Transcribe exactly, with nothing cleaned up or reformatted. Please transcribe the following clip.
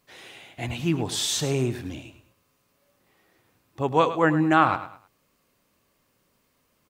and he will save me. But what we're not